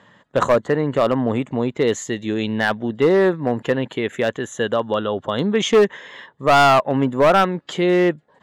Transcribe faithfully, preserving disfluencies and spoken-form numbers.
به خاطر اینکه حالا محیط محیط استودیویی نبوده ممکنه کیفیت صدا بالا و پایین بشه و امیدوارم که